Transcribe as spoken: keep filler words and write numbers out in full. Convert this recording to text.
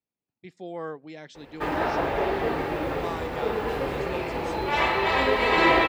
before we actually do it. Oh my God.